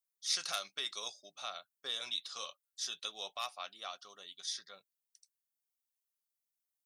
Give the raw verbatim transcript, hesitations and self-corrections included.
施坦贝格湖畔贝恩里特是德国巴伐利亚州的一个市镇。